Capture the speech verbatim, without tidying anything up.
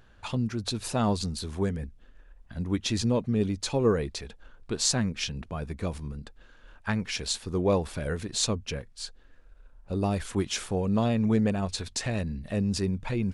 hundreds of thousands of women, and which is not merely tolerated but sanctioned by the government, anxious for the welfare of its subjects. A life which for nine women out of ten ends in painful